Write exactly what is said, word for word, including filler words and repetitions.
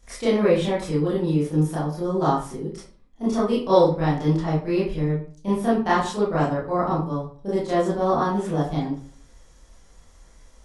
Generation or two would amuse themselves with a lawsuit, until the old Brandon type reappeared in some bachelor brother or uncle with a Jezebel on his left hand.